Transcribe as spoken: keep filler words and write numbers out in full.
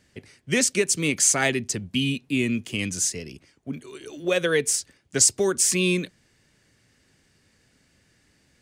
This gets me excited to be in Kansas City, whether it's the sports scene